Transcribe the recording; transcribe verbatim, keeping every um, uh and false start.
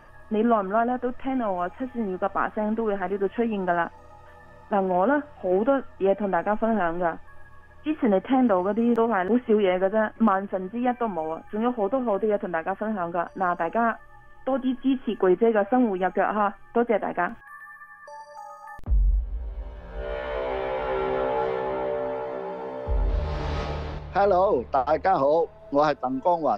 你耐唔耐咧都聽到我七線魚嘅把聲都會喺呢度出現噶啦。嗱，我咧好多嘢同大家分享噶。之前你聽到嗰啲都係好少嘢嘅啫，萬分之一都冇啊！仲有好多好多嘢同大家分享噶。嗱，大家多啲支持櫃姐嘅生活日腳哈，多謝大家。Hello， 大家好，我係鄧光雲。